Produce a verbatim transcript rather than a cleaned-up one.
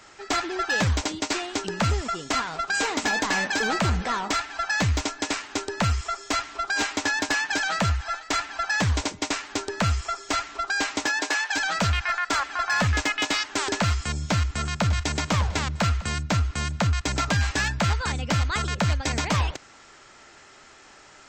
w 点 d j 娱乐点 com 下载版无广告。